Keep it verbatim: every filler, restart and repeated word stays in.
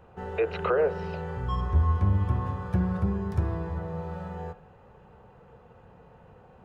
It's Chris.